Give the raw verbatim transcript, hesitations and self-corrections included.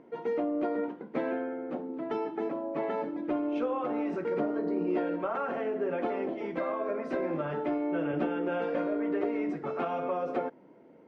Shorty's like a melody in my head that I can't keep out. Got me singing like na na na na every day. Take my iPod.